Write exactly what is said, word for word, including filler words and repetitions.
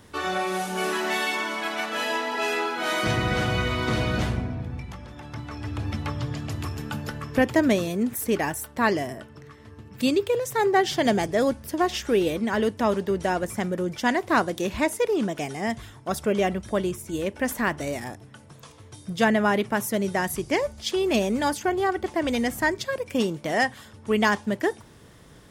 ප්‍රථමයෙන් සිරස් තල. ගිනිකෙල සංදර්ශන මැද උත්සවශ්‍රීයෙන් අලුත් අවුරුදු උදාව සැමරු ජනතාවගේ හැසිරීම ගැන ඔස්ට්‍රේලියානු පොලිසියේ ප්‍රසාදය. ජනවාරි පස්වැනිදා සිට චීනයෙන් ඔස්ට්‍රේලියාවට පැමිණෙන සංචාරකයින්ට ඍණාත්මක